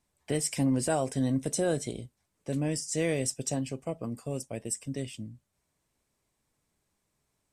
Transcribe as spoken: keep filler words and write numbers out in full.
This can result in infertility, the most serious potential problem caused by this condition.